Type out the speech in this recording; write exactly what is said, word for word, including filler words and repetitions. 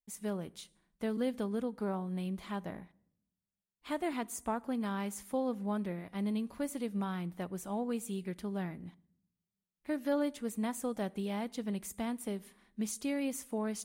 this village, there lived a little girl named Heather. Heather had sparkling eyes full of wonder and an inquisitive mind that was always eager to learn. Her village was nestled at the edge of an expansive, mysterious forest